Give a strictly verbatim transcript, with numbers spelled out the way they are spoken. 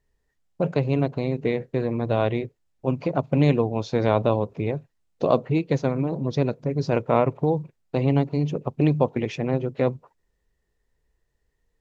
पर कहीं ना कहीं देश की जिम्मेदारी उनके अपने लोगों से ज़्यादा होती है। तो अभी के समय में मुझे लगता है कि सरकार को कहीं ना कहीं जो अपनी पॉपुलेशन है, जो कि अब